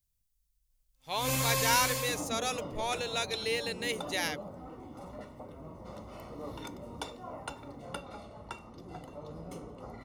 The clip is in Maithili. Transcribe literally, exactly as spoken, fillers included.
हम बाजार में सड़ल फल लग लेल नहीं जायब।